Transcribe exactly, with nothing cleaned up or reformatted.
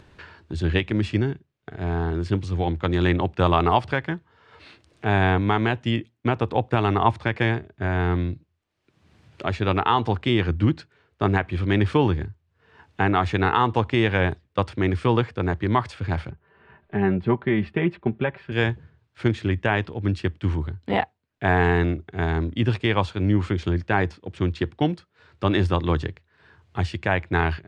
Dus een rekenmachine. Uh, de simpelste vorm kan die alleen optellen en aftrekken. Uh, maar met, die, met dat optellen en aftrekken, um, als je dat een aantal keren doet, dan heb je vermenigvuldigen. En als je een aantal keren dat vermenigvuldigt, dan heb je machtsverheffen. En zo kun je steeds complexere functionaliteit op een chip toevoegen. Ja. En um, iedere keer als er een nieuwe functionaliteit op zo'n chip komt, dan is dat logic. Als je kijkt naar